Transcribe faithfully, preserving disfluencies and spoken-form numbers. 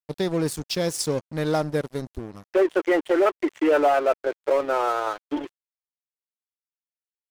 notevole successo nell'Under ventuno. Penso che Ancelotti sia la, la persona giusta